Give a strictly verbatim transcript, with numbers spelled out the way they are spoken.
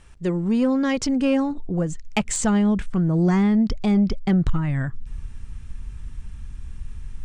The real Nightingale was exiled from the land and empire.